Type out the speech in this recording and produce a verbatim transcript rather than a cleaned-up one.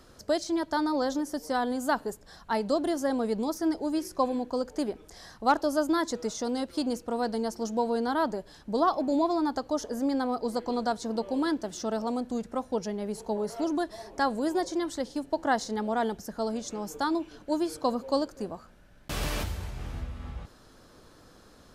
забезпечення та належний соціальний захист, а й добрі взаємовідносини у військовому колективі. Варто зазначити, що необхідність проведення службової наради була обумовлена також змінами у законодавчих документах, що регламентують проходження військової служби та визначенням шляхів покращення морально-психологічного стану у військових колективах.